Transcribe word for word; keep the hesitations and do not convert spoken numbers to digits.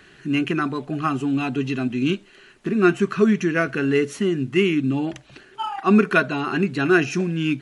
Nenki number Kong Han Song Nga Dojiram Ding, Tringan to Kawi to Raka Let's send they know America, and Jana Juni